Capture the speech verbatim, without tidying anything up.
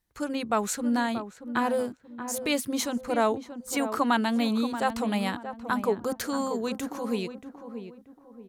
फोरनि बाउसोमनाय आरो स्पेस मिशनफोराव जिउ खोमानांनायनि जाथावनाया आंखौ गोथौवै दुखु होयो।